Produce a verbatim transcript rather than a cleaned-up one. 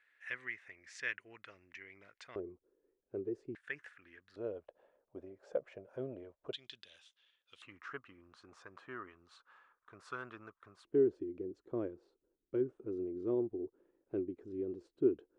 everything said or done during that time, and this he faithfully observed, with the exception only of putting to death a few tribunes and centurions concerned in the conspiracy against Caius, both as an example and because he understood